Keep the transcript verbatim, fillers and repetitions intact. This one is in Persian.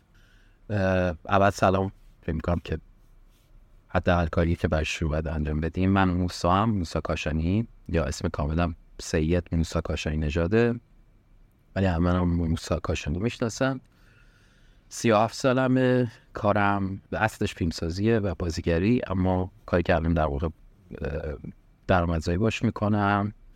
اول سلام، فکر می‌کنم که حداقل کاری که برش رو باید انجام بدیم. من موسی هم موسی کاشانی، یا اسم کاملم سید موسی کاشانی نژاده، ولی همه هم موسی کاشانی میشناسم. سی و هفت سالمه، کارم به اصلش فیلمسازیه و بازیگری، اما کاری که الان در واقع درآمدزایی باش میکنم